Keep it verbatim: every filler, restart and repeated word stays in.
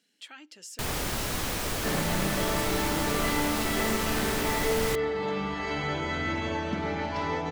Try to search.